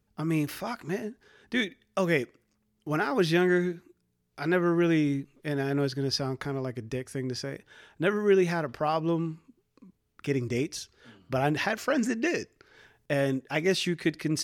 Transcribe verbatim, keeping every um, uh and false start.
I mean, fuck, man. Dude, okay, when I was younger, I never really, and I know it's going to sound kind of like a dick thing to say, never really had a problem getting dates, but I had friends that did. And I guess you could con-